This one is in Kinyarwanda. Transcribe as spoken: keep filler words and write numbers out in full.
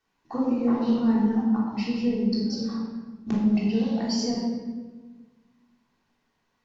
ko iyo umwana akojeje urutoki mu muriro ashya